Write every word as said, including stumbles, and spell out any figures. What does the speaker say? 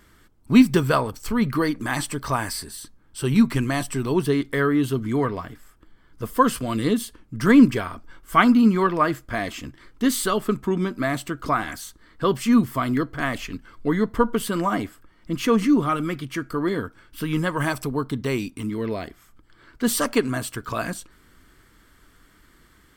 We've developed three great master classes so you can master those areas of your life. The first one is Dream Job, Finding Your Life Passion. This self-improvement master class helps you find your passion or your purpose in life and shows you how to make it your career so you never have to work a day in your life. The second master class